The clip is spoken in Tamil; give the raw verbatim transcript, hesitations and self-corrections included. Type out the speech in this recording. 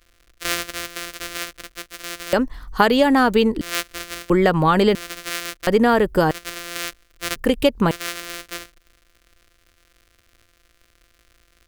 ஹரியானாவின் உள்ள மாநில பதினாறுக்கு கிரிக்கெட் மை